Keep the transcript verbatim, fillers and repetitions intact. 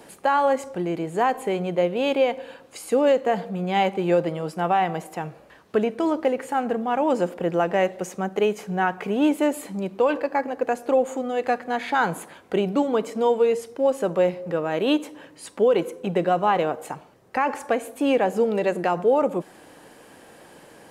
Усталость, поляризация, недоверие – все это меняет ее до неузнаваемости. Политолог Александр Морозов предлагает посмотреть на кризис не только как на катастрофу, но и как на шанс придумать новые способы говорить, спорить и договариваться. Как спасти разумный разговор?